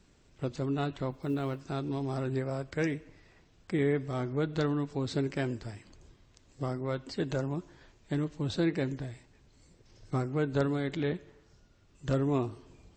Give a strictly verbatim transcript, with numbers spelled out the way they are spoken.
પ્રથમના ચોપનના વચનાત્મા મહારાજે વાત કરી કે ભાગવત ધર્મનું પોષણ કેમ થાય. ભાગવત છે ધર્મ, એનું પોષણ કેમ થાય. ભાગવત ધર્મ એટલે ધર્મ